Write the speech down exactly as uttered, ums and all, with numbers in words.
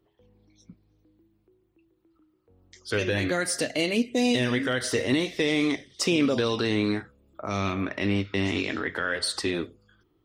So in then, regards to anything? In regards to anything, team building, um, anything in regards to